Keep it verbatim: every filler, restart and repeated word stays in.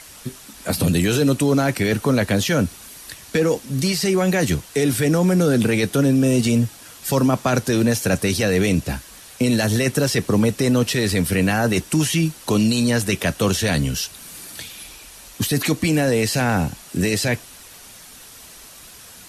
Hasta donde yo sé no tuvo nada que ver con la canción. Pero dice Iván Gallo, el fenómeno del reggaetón en Medellín forma parte de una estrategia de venta. En las letras se promete noche desenfrenada de tusi con niñas de catorce años. ¿Usted qué opina de esa, de esa